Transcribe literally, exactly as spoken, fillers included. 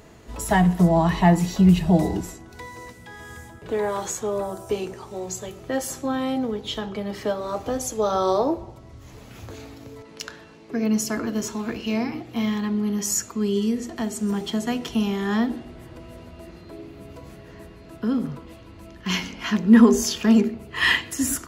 side of the wall has huge holes. There are also big holes like this one, which I'm gonna fill up as well. We're gonna start with this hole right here, and I'm gonna squeeze as much as I can. Ooh, I have no strength to squeeze.